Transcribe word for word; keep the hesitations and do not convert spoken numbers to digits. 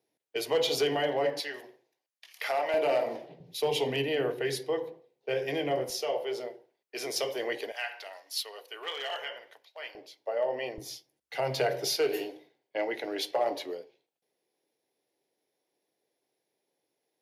as much as they might like to comment on social media or Facebook, that in and of itself isn't isn't something we can act on. So if they really are having a complaint, by all means, contact the city and we can respond to it.